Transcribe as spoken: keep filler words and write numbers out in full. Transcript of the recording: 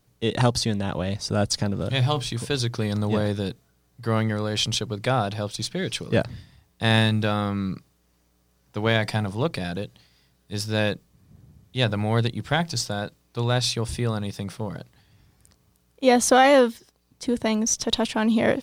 it helps you in that way. So that's kind of a... It helps you cool. physically in the yeah. way that growing your relationship with God helps you spiritually. Yeah. And um, the way I kind of look at it is that, yeah, the more that you practice that, the less you'll feel anything for it. Yeah, so I have two things to touch on here.